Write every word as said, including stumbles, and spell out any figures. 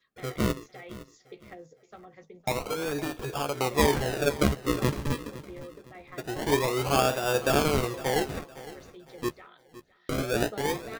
in the States because someone has been feel that they had procedure done. But that